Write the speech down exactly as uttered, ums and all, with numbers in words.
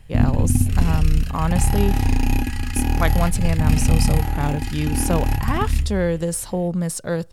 else. Um, honestly, like once again, I'm so, so proud of you. So after this whole Miss Earth